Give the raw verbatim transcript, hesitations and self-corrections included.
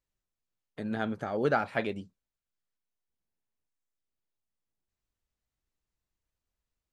انها متعوده على الحاجه دي.